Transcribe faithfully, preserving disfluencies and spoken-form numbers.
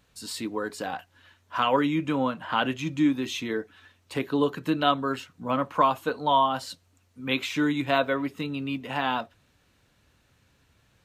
to see where it's at. How are you doing? How did you do this year? Take a look at the numbers, run a profit and loss, make sure you have everything you need to have.